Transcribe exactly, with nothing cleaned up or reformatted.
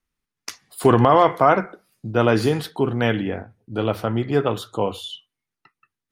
Formava part de la gens Cornèlia, de la família dels Cos.